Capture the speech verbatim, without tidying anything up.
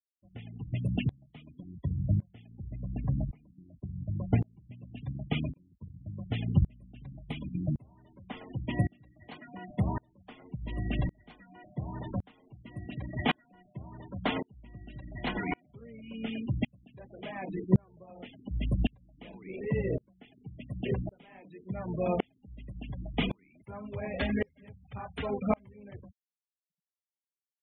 Somewhere in the hip hop community,